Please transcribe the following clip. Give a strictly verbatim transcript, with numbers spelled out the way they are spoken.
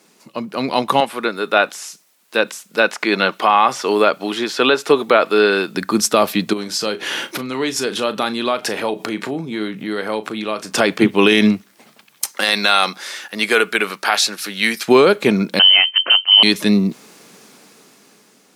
I'm, I'm I'm confident that that's that's that's gonna pass all that bullshit. So let's talk about the the good stuff you're doing. So from the research I've done, you like to help people. You're you're a helper. You like to take people in, and um and you got a bit of a passion for youth work and, and youth and.